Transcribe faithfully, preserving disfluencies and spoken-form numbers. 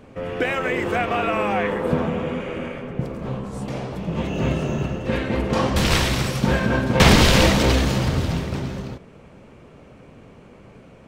Bury them alive!